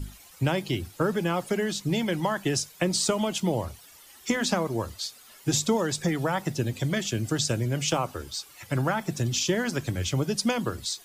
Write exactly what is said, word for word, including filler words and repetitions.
Nike, Urban Outfitters, Neiman Marcus, and so much more. Here's how it works. The stores pay Rakuten a commission for sending them shoppers, and Rakuten shares the commission with its members.